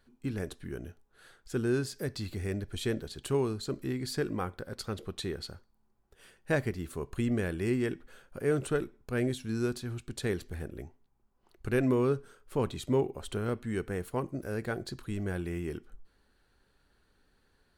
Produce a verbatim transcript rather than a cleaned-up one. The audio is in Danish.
i landsbyerne, således at de kan hente patienter til toget, som ikke selv magter at transportere sig. Her kan de få primær lægehjælp og eventuelt bringes videre til hospitalsbehandling. På den måde får de små og større byer bag fronten adgang til primær lægehjælp.